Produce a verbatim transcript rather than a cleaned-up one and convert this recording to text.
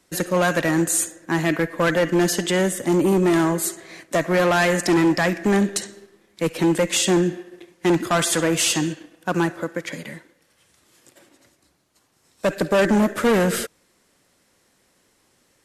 physical evidence. I had recorded messages and emails that realized an indictment, a conviction, and incarceration of my perpetrator. But the burden of proof